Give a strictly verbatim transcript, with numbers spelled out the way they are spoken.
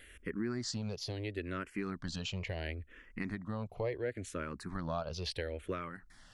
It really seemed that Sonia did not feel her position trying, and had grown quite reconciled to her lot as a sterile flower.